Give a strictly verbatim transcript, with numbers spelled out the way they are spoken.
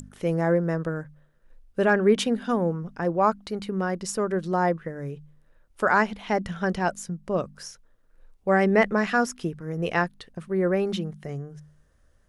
thing I remember, but on reaching home I walked into my disordered library, for I had had to hunt out some books, where I met my housekeeper in the act of rearranging things.